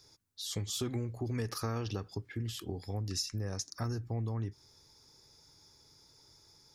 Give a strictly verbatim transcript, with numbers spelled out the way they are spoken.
Son second court-métrage la propulse au rang des cinéastes indépendants les plus